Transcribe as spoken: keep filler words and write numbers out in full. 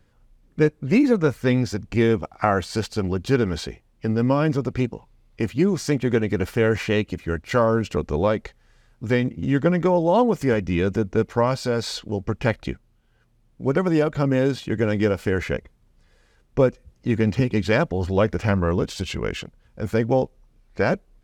that these are the things that give our system legitimacy in the minds of the people. If you think you're going to get a fair shake if you're charged or the like, then you're going to go along with the idea that the process will protect you. Whatever the outcome is, you're going to get a fair shake. But you can take examples like the Tamara Lich situation and think, well, that